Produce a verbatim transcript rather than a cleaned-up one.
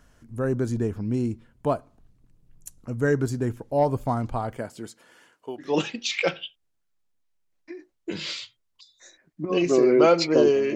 Very busy day for me, but a very busy day for all the fine podcasters. Who...